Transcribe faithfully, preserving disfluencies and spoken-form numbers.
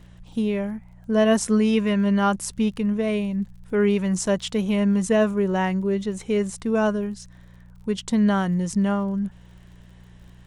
Here let us leave him and not speak in vain, for even such to him is every language as his to others, which to none is known.